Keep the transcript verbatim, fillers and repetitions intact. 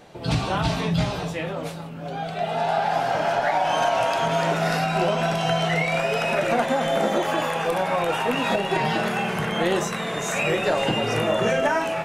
然后可以放这些肉。没没讲我好